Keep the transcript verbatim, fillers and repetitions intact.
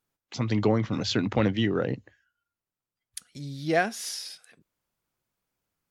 something going from a certain point of view, right? Yes.